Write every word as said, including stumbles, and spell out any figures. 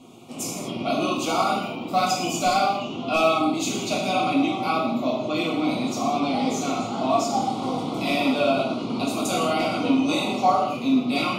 By Lil Jon, Classical Style. Um, be sure to check that out, my new album called Play to Win. It's on there and it sounds awesome. And uh, that's my title where I am. I'm in Lynn Park in downtown.